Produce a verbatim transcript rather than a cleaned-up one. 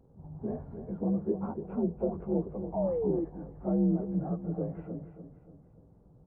Leslie is one of the actual bottles of arsenic found in her possession.